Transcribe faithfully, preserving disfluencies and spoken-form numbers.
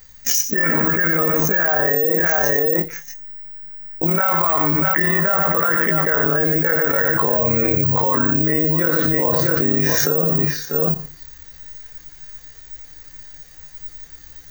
Quiero que no sea ex, una vampira prácticamente hasta con colmillos postizos.